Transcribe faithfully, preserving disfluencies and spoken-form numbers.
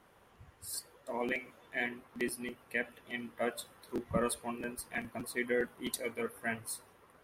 Stalling and Disney kept in touch through correspondence and considered each other friends.